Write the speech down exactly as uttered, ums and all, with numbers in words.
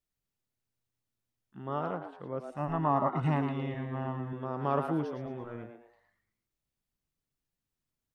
ما اعرفش بس انا ما أعرف يعني ما ما ما اعرفوش عموما يعني.